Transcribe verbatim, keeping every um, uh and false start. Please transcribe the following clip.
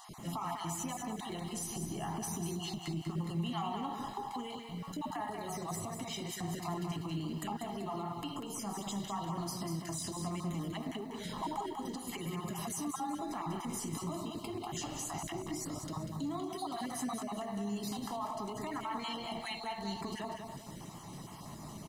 fatti sia appunto di acquisti, acquisti di kit di prodotto binomio, oppure comprare cose vostre a piacere sempre tramite quei link. Anche arriva una piccolissima percentuale che non spendete assolutamente nulla in più, oppure potete offrire un'interfaccia simbolica tramite il sito così che vi lascio sempre qui sotto. Inoltre una versione di supporto del canale è quella di poter